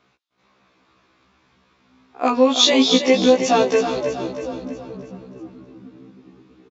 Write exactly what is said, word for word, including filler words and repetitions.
Лучшие хиты двадцатых.